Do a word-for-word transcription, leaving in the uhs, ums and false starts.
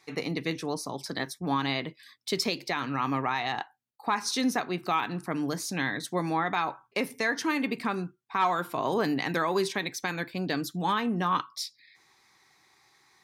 the individual sultanates wanted to take down Rama Raya. Questions that we've gotten from listeners were more about if they're trying to become powerful and, and they're always trying to expand their kingdoms, why not